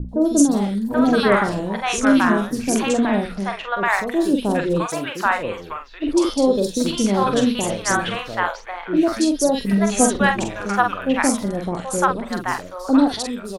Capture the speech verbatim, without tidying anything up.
Those men, Those men unable bound, Central, Central America, it's only five years. Police told us we'd seen our James out there. He must be working in the subcontractor or something of that sort.